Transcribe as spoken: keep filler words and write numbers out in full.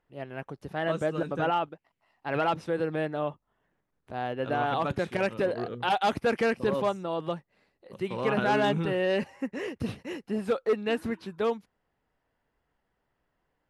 يعني انا كنت فعلا بجد اصلا لما انت. بلعب، انا بلعب سبايدر مان اه. فده انا ما ده اكتر بحبكش. كاركتر، اكتر كاركتر فن خلاص. والله. تيجي كده صباح فعلا انت ال... تزق الناس وتشدهم.